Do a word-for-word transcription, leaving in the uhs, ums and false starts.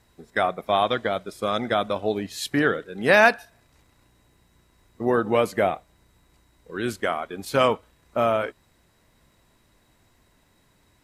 It's God the Father, God the Son, God the Holy Spirit. And yet, the Word was God, or is God. And so, uh,